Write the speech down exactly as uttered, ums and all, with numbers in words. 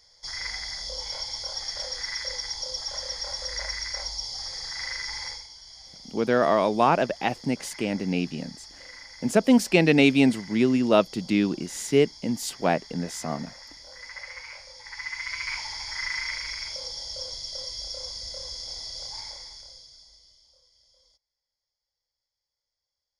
where there are a lot of ethnic Scandinavians. And something Scandinavians really love to do is sit and sweat in the sauna.